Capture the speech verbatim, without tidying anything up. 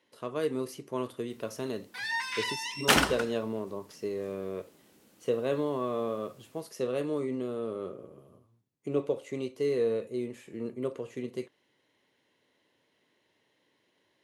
Travail, mais aussi pour notre vie personnelle et c'est ce qui manque dernièrement donc c'est, heu, c'est vraiment, heu, je pense que c'est vraiment une, heu, une opportunité, heu et une ch une une opportunité